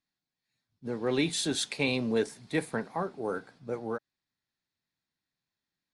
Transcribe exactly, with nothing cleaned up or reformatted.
The releases came with different artwork but were